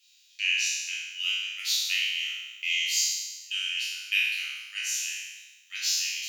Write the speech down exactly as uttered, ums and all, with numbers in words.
S M one WrestleMania is known as the Mecca of Wrestling. Wrestling